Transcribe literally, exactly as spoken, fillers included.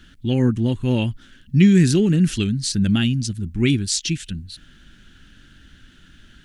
Lord Loch Awe knew his own influence in the minds of the bravest chieftains.